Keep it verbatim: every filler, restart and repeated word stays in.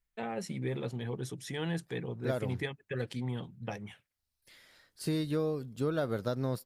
y ver las mejores opciones, pero Claro. definitivamente la quimio daña. Sí, yo, yo la verdad no,